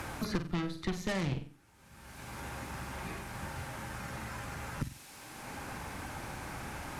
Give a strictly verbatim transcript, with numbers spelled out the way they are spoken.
Supposed to say.